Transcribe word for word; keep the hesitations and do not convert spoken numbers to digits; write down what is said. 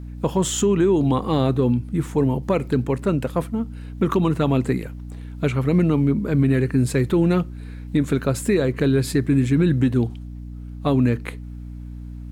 iħossu li huma għadhom jiffurmaw parti importanti ħafna mill-komunità Maltija. Għax ħafna minnhom hemm min jgħidlek insejtuna, jien fil-każ tiegħi kelli ssieb li niġi mill-bidu hawnhekk